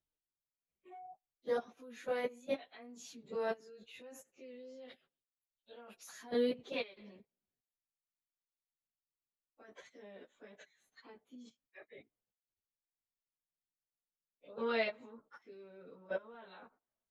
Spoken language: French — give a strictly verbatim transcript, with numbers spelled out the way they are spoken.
Genre, faut choisir un type d'oiseau, tu vois ce que je veux dire? Genre, ce sera lequel? Faut être, euh, faut être stratégique avec. Ouais, faut que, ouais, voilà.